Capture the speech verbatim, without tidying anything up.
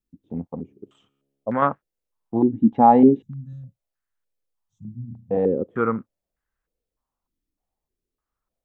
için konuşuyoruz. Ama bu hikayeyi şimdi e, atıyorum